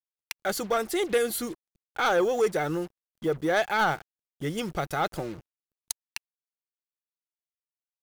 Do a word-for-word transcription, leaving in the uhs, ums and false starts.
Asubɔnten dansu a ɛwɔ wagya no yɛ beae a yɛyi mpataa tɔn.